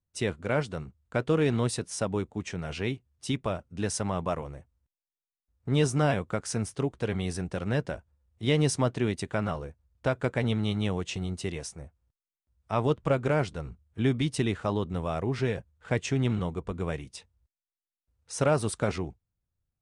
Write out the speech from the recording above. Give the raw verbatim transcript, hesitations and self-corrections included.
тех граждан, которые носят с собой кучу ножей, типа для самообороны. Не знаю, как с инструкторами из интернета, я не смотрю эти каналы, так как они мне не очень интересны. А вот про граждан, любителей холодного оружия, хочу немного поговорить. Сразу скажу,